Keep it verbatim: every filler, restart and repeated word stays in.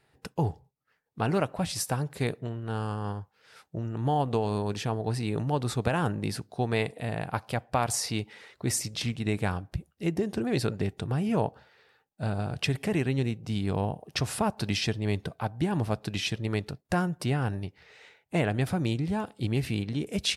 Oh, ma allora qua ci sta anche un, uh, un modo, diciamo così, un modus operandi su come eh, acchiapparsi questi gigli dei campi. E dentro di me mi sono detto, ma io uh, cercare il regno di Dio, ci ho fatto discernimento, abbiamo fatto discernimento tanti anni, è la mia famiglia, i miei figli, e ci